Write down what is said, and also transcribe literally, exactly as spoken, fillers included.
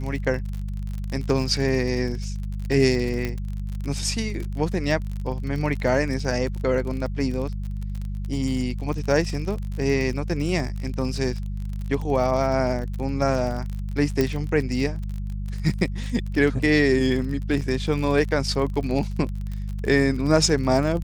memory card. Entonces, eh, no sé si vos tenías memory card en esa época, ¿verdad? Con una Play dos. Y como te estaba diciendo, eh, no tenía. Entonces, yo jugaba con la PlayStation prendida. Creo que mi PlayStation no descansó como en una semana